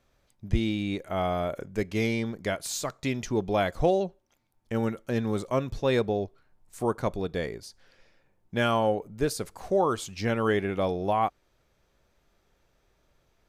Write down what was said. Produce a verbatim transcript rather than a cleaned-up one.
the uh, the game got sucked into a black hole and, when, and was unplayable for a couple of days. Now, this, of course, generated a lot